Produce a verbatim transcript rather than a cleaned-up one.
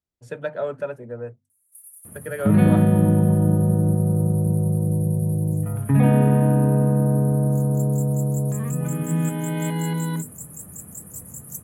هسيب لك اول ثلاث اجابات. انت كده جاوبت واحده.